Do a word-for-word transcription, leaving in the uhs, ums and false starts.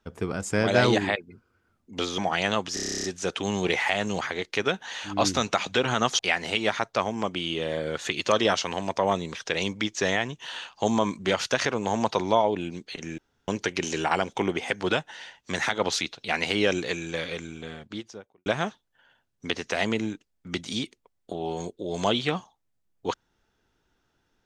بتبقى ولا سادة اي و... حاجه. بز معينه وبزيت زيتون وريحان وحاجات كده. مم. اصلا تحضيرها نفسه يعني، هي حتى هم بي في ايطاليا عشان هم طبعا مخترعين بيتزا يعني. هم بيفتخروا ان هم طلعوا ال- المنتج اللي العالم كله بيحبه ده من حاجه بسيطه. يعني هي ال- ال- البيتزا كلها بتتعمل بدقيق و- وميه